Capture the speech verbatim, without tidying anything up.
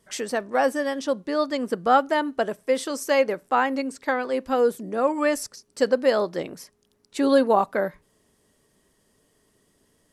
Structures have residential buildings above them, but officials say their findings currently pose no risks to the buildings. Julie Walker.